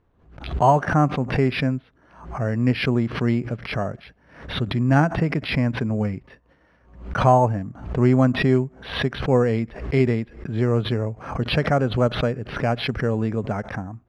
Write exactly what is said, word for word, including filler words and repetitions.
All consultations are initially free of charge, so do not take a chance and wait. Call him, three one two, six four eight, eight eight zero zero, or check out his website at scott shapiro legal dot com.